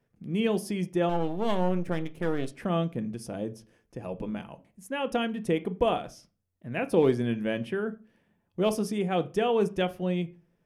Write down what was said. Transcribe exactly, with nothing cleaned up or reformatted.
Neil sees Dell alone trying to carry his trunk and decides to help him out. It's now time to take a bus, and that's always an adventure. We also see how Dell is definitely